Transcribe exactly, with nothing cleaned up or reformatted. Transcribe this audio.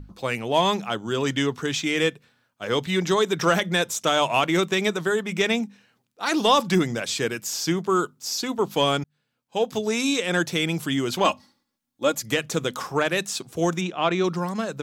playing along. I really do appreciate it. I hope you enjoyed the Dragnet-style audio thing at the very beginning. I love doing that shit. It's super, super fun. Hopefully entertaining for you as well. Let's get to the credits for the audio drama at the